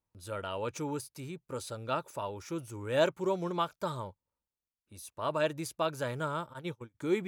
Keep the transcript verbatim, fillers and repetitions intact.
जडावाच्यो वस्ती प्रसंगाक फावोश्यो जुळ्ळ्यार पुरो म्हूण मागतां हांव. हिसपाभायर दिसपाक जायना आनी हलक्योयबी.